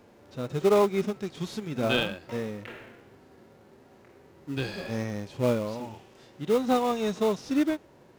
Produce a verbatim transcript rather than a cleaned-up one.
자, 되돌아오기 선택 좋습니다. 네. 네. 네. 네, 좋아요. 이런 상황에서 쓰리백